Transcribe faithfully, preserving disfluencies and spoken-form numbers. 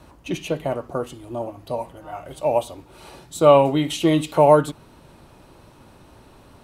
Just check out her person, you'll know what I'm talking about. It's awesome. So we exchanged cards.